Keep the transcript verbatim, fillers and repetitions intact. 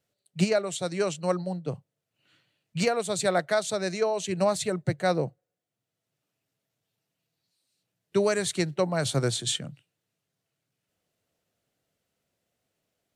Guíalos a Dios, no al mundo. Guíalos hacia la casa de Dios y no hacia el pecado. Tú eres quien toma esa decisión.